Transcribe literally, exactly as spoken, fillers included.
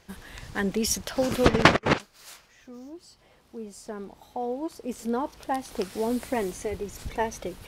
And these totally shoes with some holes. It's not plastic. One friend said it's plastic.